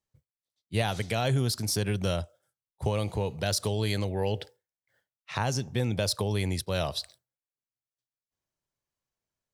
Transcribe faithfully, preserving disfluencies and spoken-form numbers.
Yeah, the guy who is considered the quote unquote best goalie in the world hasn't been the best goalie in these playoffs.